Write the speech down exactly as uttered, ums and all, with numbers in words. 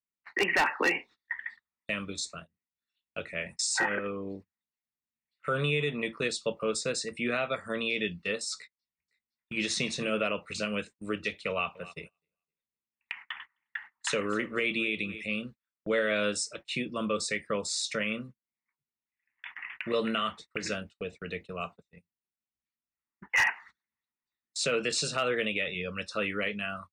Exactly. Bamboo spine. Okay, so herniated nucleus pulposus, if you have a herniated disc, you just need to know that'll present with radiculopathy. So ra- radiating pain, whereas acute lumbosacral strain will not present with radiculopathy. So this is how they're going to get you. I'm going to tell you right now.